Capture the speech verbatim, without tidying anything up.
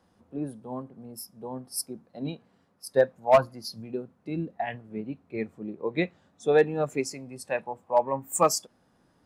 Please don't miss, don't skip any step. Watch this video till and very carefully. Okay, so when you are facing this type of problem, first